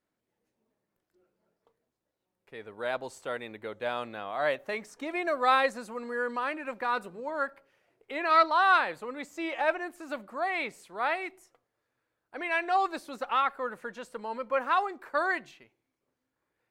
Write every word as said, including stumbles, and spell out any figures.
Okay, the rabble's starting to go down now. All right, Thanksgiving arises when we're reminded of God's work in our lives, when we see evidences of grace, right? I mean, I know this was awkward for just a moment, but how encouraging.